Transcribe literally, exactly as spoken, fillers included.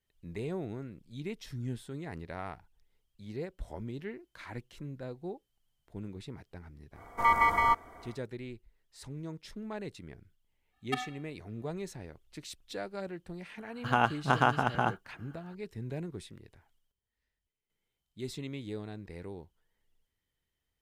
내용은 일의 중요성이 아니라 일의 범위를 가리킨다고 보는 것이 마땅합니다. 제자들이 성령 충만해지면 예수님의 영광의 사역, 즉 십자가를 통해 하나님의 계시하는 사역을 감당하게 된다는 것입니다. 예수님이 예언한 대로